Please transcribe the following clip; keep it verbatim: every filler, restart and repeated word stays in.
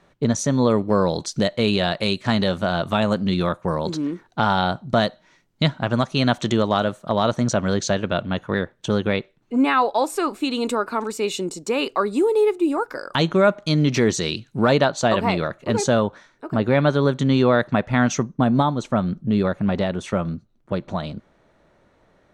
in a similar world, that a uh, a kind of uh, violent New York world. Mm-hmm. Uh, but yeah, I've been lucky enough to do a lot of a lot of things I'm really excited about in my career. It's really great. Now, also feeding into our conversation today, are you a native New Yorker? I grew up in New Jersey, right outside okay. of New York. Okay. And so okay. my grandmother lived in New York. My parents were, my mom was from New York and my dad was from White Plains.